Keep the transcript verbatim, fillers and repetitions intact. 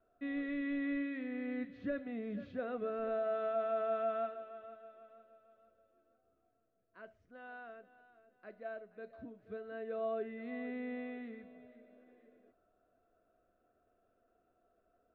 جمعی شود. اصلا اگر به کوفه نیایید